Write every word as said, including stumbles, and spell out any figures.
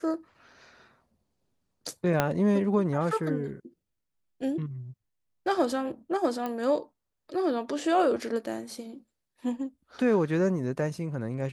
是对啊，因为如果你要他很是嗯，嗯。那好像那好像没有，那好像不需要有这个担心。对，我觉得你的担心可能应该